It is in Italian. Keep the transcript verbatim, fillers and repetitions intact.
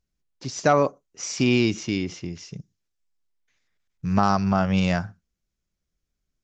Ci stavo... Sì, sì, sì, sì. Mamma mia.